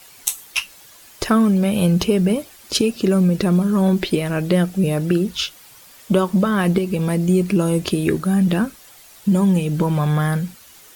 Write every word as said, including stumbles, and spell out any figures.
Taun me Entebbe tye kilomita maromo pyeraadek wiye abic dok bar ndege madit loyo ki Uganda nongo i boma man.